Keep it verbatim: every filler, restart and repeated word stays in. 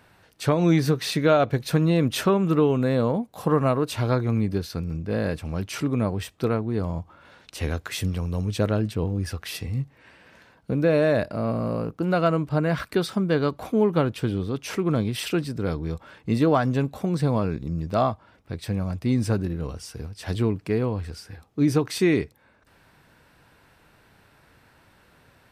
정의석 씨가 백천님 처음 들어오네요. 코로나로 자가격리 됐었는데 정말 출근하고 싶더라고요. 제가 그 심정 너무 잘 알죠, 의석 씨. 근데 어, 끝나가는 판에 학교 선배가 콩을 가르쳐줘서 출근하기 싫어지더라고요. 이제 완전 콩 생활입니다. 백천영한테 인사드리러 왔어요. 자주 올게요 하셨어요. 의석 씨.